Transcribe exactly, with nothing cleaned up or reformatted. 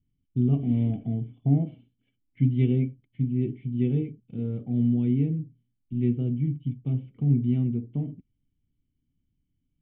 Là, en, en France, tu dirais, tu dirais, tu dirais euh, en moyenne, les adultes, ils passent combien de temps?